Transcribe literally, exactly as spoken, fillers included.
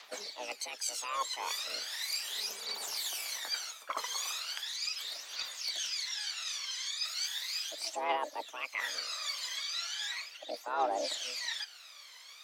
of the Texas outback. It straight up looked like a, he folded.